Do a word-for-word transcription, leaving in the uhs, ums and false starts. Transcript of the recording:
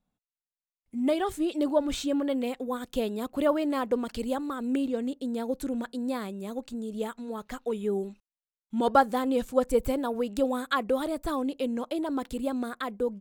Nairobi nĩguo mũciĩ mũnene wa Kenya kũrĩa wĩna andũ makĩria ma milioni inya gũturuma inyanya gũkinyiria mwaka ũyũ. Mombasa nĩ ĩbuatĩte na wĩingĩ wa andũ harĩa taũni ĩno ĩna makĩria ma andũ